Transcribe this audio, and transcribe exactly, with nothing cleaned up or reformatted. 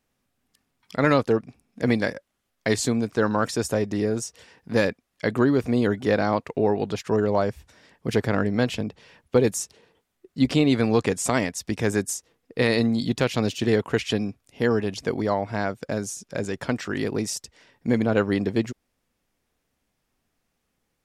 I don't know if they're, I mean, I, I assume that they're Marxist ideas that agree with me or get out or will destroy your life, which I kind of already mentioned. But it's, you can't even look at science because it's, and you touched on this Judeo-Christian heritage that we all have as as a country, at least maybe not every individual.